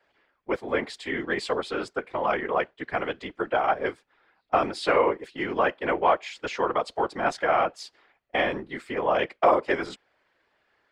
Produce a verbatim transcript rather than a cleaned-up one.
with links to resources that can allow you to like do kind of a deeper dive. Um, so if you like, you know, watch the short about sports mascots and you feel like, oh, okay, this is